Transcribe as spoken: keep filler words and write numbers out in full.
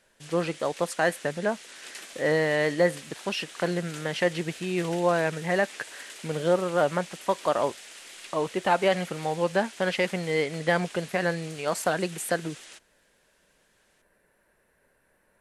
بروجكت او تاسك عايز تعملها آه لازم بتخش تكلم شات جي بي تي هو يعملها لك من غير ما انت تفكر او او تتعب يعني في الموضوع ده. فانا شايف ان ان ده ممكن فعلا يأثر عليك بالسلب.